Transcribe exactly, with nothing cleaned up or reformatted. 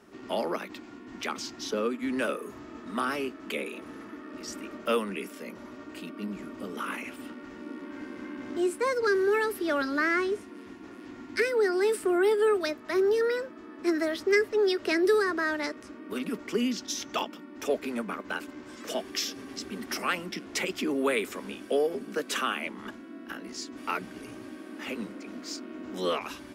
All right. Just so you know, my game is the only thing keeping you alive. Is that one more of your lies? I will live forever with Benjamin, and there's nothing you can do about it. Will you please stop talking about that fox? He's been trying to take you away from me all the time, and his ugly paintings. Ugh.